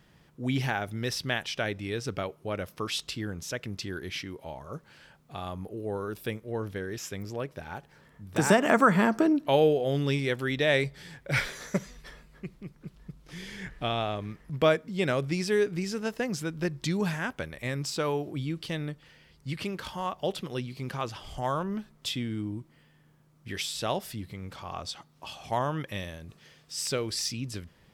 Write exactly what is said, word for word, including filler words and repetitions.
We have mismatched ideas about what a first tier and second tier issue are, um, or thing, or various things like that. that. Does that ever happen? Oh, only every day. um, but you know, these are these are the things that, that do happen, and so you can you can ca- ultimately you can cause harm to yourself. You can cause harm and sow seeds of